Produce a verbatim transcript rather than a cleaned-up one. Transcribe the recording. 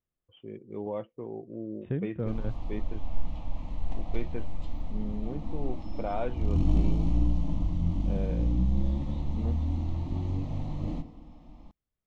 Eu acho o Então, Pacers, né? Pacers, o Pacers muito frágil, assim. É, não,